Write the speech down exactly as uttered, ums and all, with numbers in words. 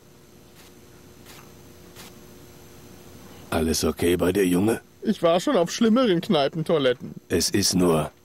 Alles okay bei dir, Junge? Ich war schon auf schlimmeren Kneipentoiletten. Es ist nur...